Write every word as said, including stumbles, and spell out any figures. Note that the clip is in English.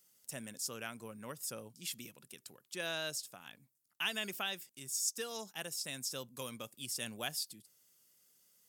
ten minute slowdown going north, so you should be able to get to work just fine. I ninety-five is still at a standstill going both east and west due to